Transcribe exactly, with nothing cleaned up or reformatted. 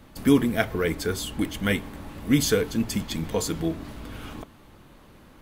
building apparatus which make research and teaching possible.